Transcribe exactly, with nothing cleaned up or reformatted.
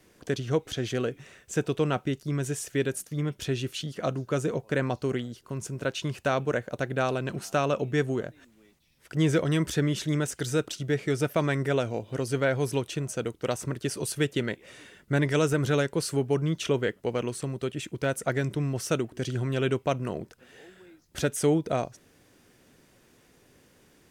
kteří ho přežili, se toto napětí mezi svědectvím přeživších a důkazy o krematoriích, koncentračních táborech a tak dále neustále objevuje. V knize o něm přemýšlíme skrze příběh Josefa Mengeleho, hrozivého zločince, doktora smrti z Osvětimi. Mengele zemřel jako svobodný člověk, povedlo se mu totiž utéct agentům Mossadu, kteří ho měli dopadnout. Před soud a